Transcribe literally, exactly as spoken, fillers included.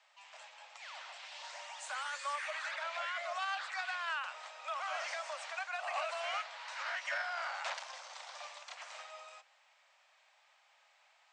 さあ残り時間はあとわずかだ。残り時間も少なくなってきたぞ。